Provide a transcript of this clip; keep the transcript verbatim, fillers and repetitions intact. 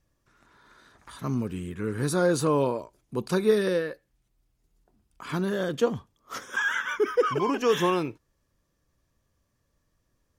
파란머리를 회사에서 못하게 하네죠? 모르죠. 저는